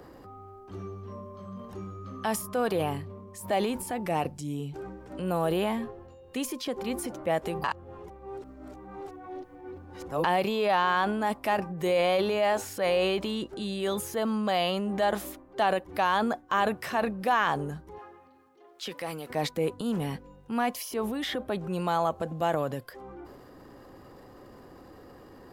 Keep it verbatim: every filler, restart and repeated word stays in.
Астория, столица Гардии. Нория, тысяча тридцать пятый год. Арианна, Корделия, Сейри, Илсе, Мейндорф, Таркан, Аркхарган. Чеканя каждое имя, мать все выше поднимала подбородок.